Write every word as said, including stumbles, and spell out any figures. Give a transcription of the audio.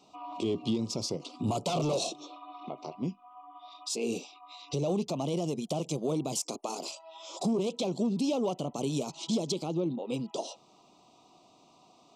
¿Qué piensa hacer? ¡Matarlo! ¿Matarme? Sí, es la única manera de evitar que vuelva a escapar. Juré que algún día lo atraparía y ha llegado el momento.